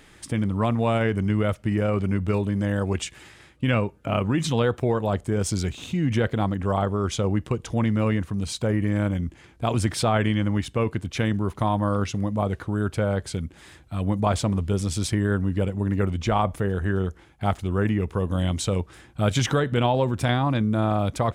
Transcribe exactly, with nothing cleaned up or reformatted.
extending the runway, the new F B O, the new building there, which, you know, a regional airport like this is a huge economic driver. So we put twenty million dollars from the state in, and that was exciting. And then we spoke at the Chamber of Commerce and went by the Career Techs and uh, went by some of the businesses here. And we've got it. We're going to go to the job fair here after the radio program. So uh, it's just great. Been all over town and uh, talked